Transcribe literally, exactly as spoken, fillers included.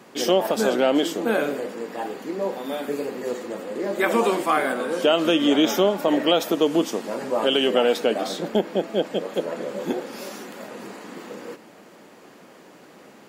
Θα σας γαμίσουν. Ναι. Γι' αυτό τον φάγανε. Και αν δεν γυρίσω θα μου κλάσετε τον μπούτσο, έλεγε ο Καραϊσκάκης.